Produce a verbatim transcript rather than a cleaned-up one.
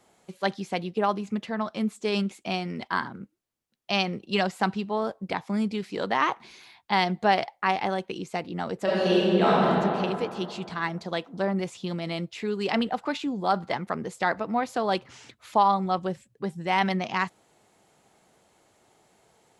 It's like you said, you get all these maternal instincts and, um, and, you know, some people definitely do feel that. Um, but I, I like that you said, you know, it's okay if you don't, and it's okay if it takes you time to like learn this human and truly, I mean, of course you love them from the start, but more so like fall in love with, with them and the